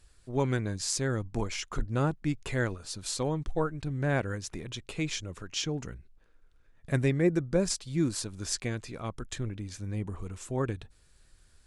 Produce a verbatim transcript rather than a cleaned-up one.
woman as Sarah Bush could not be careless of so important a matter as the education of her children, and they made the best use of the scanty opportunities the neighborhood afforded.